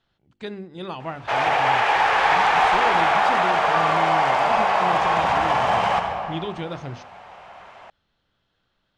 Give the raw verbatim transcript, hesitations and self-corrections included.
跟您老伴儿谈的时候，所有的一切都是和您的家庭主义，你都觉得很。